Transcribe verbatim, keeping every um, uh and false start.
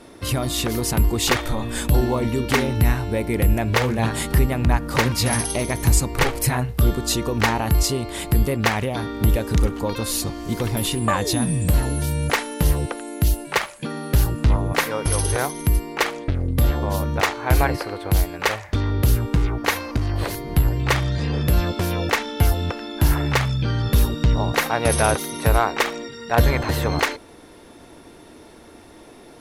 현실로 삼고 싶어 오월 육일 나 왜 그래 난 몰라 그냥 막 혼자 애가 타서 폭탄 불 붙이고 말았지. 근데 말야 네가 그걸 꺼줬어. 이거 현실 맞아? 어 여, 여보세요? 어 나 할 말 있어서 전화했는데 어 아니야 나 있잖아 나중에 다시 전화할게.